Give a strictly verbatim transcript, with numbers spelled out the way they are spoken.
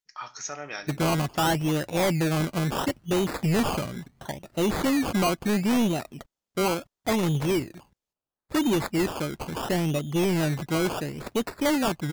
아, 그 사람이 아니야. Began a five-year airborne and ship-based mission called Oceans Marker Greenland, or O M G. Previous research has shown that Greenland's glaciers, which flow like